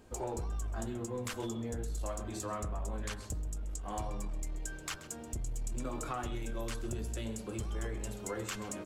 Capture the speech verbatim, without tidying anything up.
Quote, I need a room full of mirrors so I can be surrounded by winners. Um, you know, Kanye goes through his things, but he's very inspirational.